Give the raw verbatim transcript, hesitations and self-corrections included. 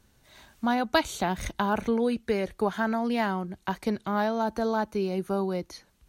Mae o bellach ar lwybr gwahanol iawn ac yn ailadeiladu ei fywyd.